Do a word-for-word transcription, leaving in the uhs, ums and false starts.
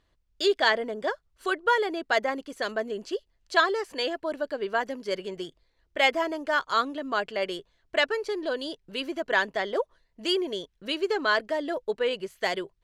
ఈ కారణంగా ఫుట్బాల్ అనే పదానికి సంబంధించి చాలా స్నేహపూర్వక వివాదం జరిగింది, ప్రధానంగా ఆంగ్లం మాట్లాడే ప్రపంచంలోని వివిధ ప్రాంతాల్లో దీనిని వివిధ మార్గాల్లో ఉపయోగిస్తారు.